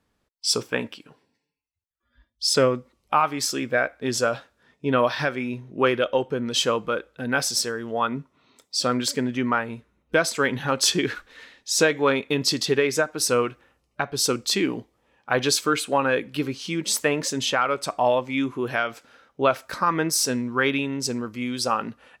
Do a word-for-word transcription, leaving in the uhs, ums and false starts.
So thank you. So obviously that is a, you know, a heavy way to open the show, but a necessary one. So I'm just going to do my best right now to segue into today's episode, episode two. I just first want to give a huge thanks and shout out to all of you who have left comments and ratings and reviews on